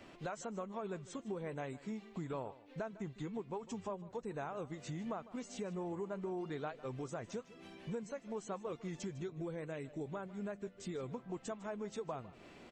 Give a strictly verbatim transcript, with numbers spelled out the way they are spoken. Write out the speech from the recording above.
đã săn đón Hojlund suốt mùa hè này khi Quỷ Đỏ đang tìm kiếm một mẫu trung phong có thể đá ở vị trí mà Cristiano Ronaldo để lại ở mùa giải trước. Ngân sách mua sắm ở kỳ chuyển nhượng mùa hè này của Man United chỉ ở mức một trăm hai mươi triệu bảng.